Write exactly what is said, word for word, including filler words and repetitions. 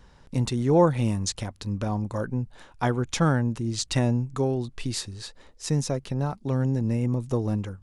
Into your hands, Captain Baumgarten, I return these ten gold pieces, since I cannot learn the name of the lender.